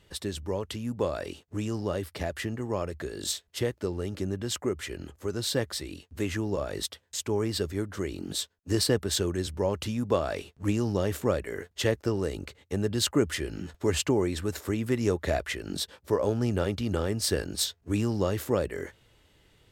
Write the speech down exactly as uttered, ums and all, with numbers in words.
is brought to you by Real Life Captioned Eroticas. Check the link in the description for the sexy, visualized stories of your dreams. This episode is brought to you by Real Life Writer. Check the link in the description for stories with free video captions for only ninety-nine cents. Real Life Writer.